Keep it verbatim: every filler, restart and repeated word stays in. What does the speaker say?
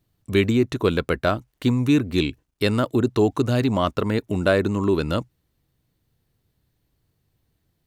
വെടിയേറ്റ് കൊല്ലപ്പെട്ട കിംവീർ ഗിൽ എന്ന ഒരു തോക്കുധാരി മാത്രമേ ഉണ്ടായിരുന്നുള്ളൂവെന്ന്